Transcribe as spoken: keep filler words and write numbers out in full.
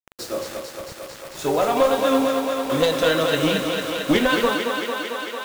So what I'm gonna do, we ain't turning up the heat. We're not gonna